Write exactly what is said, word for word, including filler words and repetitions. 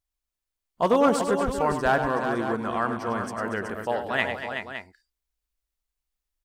Although our strip performs admirably when the arm joints are their default length,